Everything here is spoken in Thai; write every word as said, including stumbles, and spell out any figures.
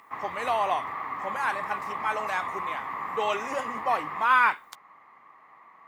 ผมไม่รอหรอกผมไม่อ่านในพันทิปมาโรงแรมคุณเนี่ยโดนเรื่องนี้บ่อยมาก